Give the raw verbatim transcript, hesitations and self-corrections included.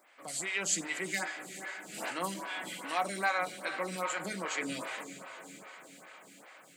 Pasillo significa no, no arreglar el problema de los enfermos, sino